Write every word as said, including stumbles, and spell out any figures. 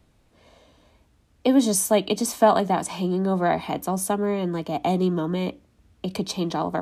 it was just like, it just felt like that was hanging over our heads all summer, and like at any moment it could change all of our